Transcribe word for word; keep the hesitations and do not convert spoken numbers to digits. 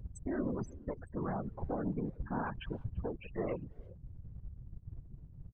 Aaron was fixed around corned beef hash with Church Day.